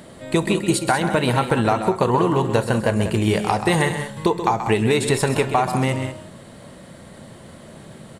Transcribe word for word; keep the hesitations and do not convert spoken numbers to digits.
क्योंकि इस टाइम पर यहाँ पर लाखों करोड़ों लोग दर्शन करने के लिए आते हैं। तो आप रेलवे स्टेशन के पास में